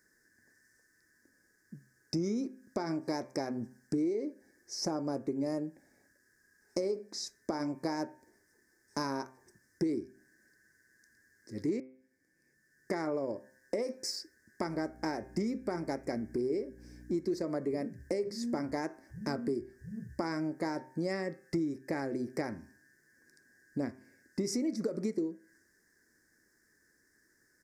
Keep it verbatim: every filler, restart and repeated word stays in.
dipangkatkan B sama dengan X pangkat A B. Jadi kalau X pangkat A dipangkatkan B itu sama dengan X pangkat A B. Pangkatnya dikalikan. Nah, di sini juga begitu.